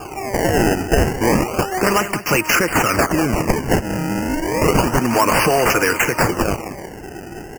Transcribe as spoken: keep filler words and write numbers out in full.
They like to play tricks on humans. They didn't want to fall for their tricks again.